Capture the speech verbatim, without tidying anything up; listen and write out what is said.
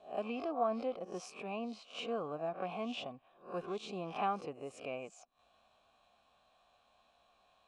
Alida wondered at the strange chill of apprehension with which he encountered this gaze.